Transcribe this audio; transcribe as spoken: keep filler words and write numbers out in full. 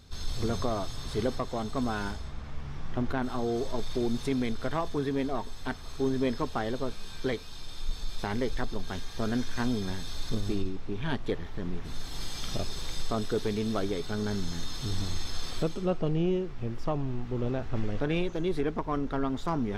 แล้วก็ศิลปากรก็มาทำการเอาเอาปูนซีเมนต์กระเทาะปูนซีเมนต์ออกอัดปูนซีเมนต์เข้าไปแล้วก็เหล็กสารเหล็กทับลงไปตอนนั้นครั้งหนึ่งนะปีปีห้าเจ็ดจะมีครับตอนเกิดเป็นดินไหวใหญ่ครั้งนั้นนะแล้วแล้วตอนนี้เห็นซ่อมบูรณะทำอะไรตอนนี้ตอนนี้ศิลปากรกำลังซ่อมอยู่